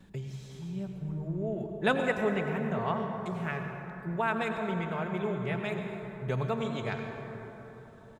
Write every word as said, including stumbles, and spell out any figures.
ไอ้เหี้ยกูรู้แล้วมึงจะทนอย่างนั้นเหรอไอ้ห่ากูว่าแม่งถ้ามีเมียน้อยแล้วมีลูกอย่างเงี้ยแม่งเดี๋ยวมันก็มีอีกอ่ะ